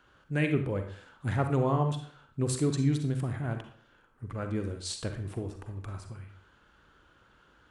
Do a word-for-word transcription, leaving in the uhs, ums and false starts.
"Nay, good boy, I have no arms, nor skill to use them if I had," replied the other, stepping forth upon the pathway.